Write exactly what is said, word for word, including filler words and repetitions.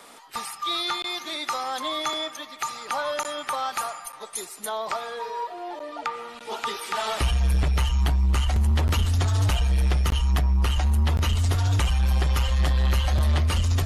किसकी दीवानी ब्रिज की हर बाला, वो किसना है, वो किसना है।